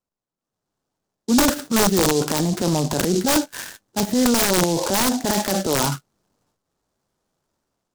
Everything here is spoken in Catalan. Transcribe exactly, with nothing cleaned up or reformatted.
Una explosió volcànica molt terrible va ser la del volcà Krakatoa.